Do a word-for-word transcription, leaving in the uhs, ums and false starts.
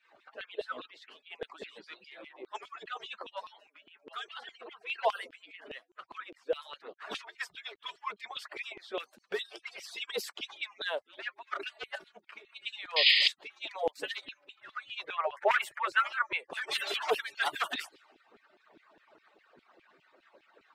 termina solo di skin così le birre. Come un amico ho un bimbo. Come un profilo alle birre. Alcolizzato. Ho visto il tuo ultimo screenshot. Bellissime skin. Le vorrei anche io. Stimo, sei il mio idolo. Puoi sposarmi? Puoi sposarmi?